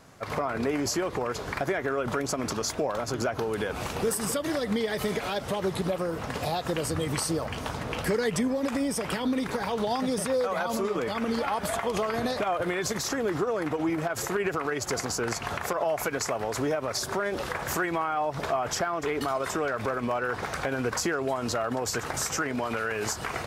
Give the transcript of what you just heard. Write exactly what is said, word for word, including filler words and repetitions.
I put on a Navy SEAL course, I think I could really bring something to the sport. That's exactly what we did. Listen, somebody like me, I think I probably could never hack it as a Navy SEAL. Could I do one of these? Like how many, how long is it? Oh, absolutely. How many, how many obstacles are in it? No, I mean, it's extremely grueling, but we have three different race distances for all fitness levels. We have a sprint, three mile, uh, challenge eight mile, that's really our bread and butter, and then the tier one's our most extreme one there is.